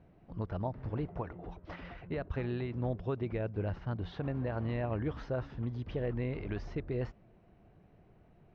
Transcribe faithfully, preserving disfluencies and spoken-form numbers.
notamment pour les poids lourds. Et après les nombreux dégâts de la fin de semaine dernière, l'URSSAF Midi-Pyrénées et le C P S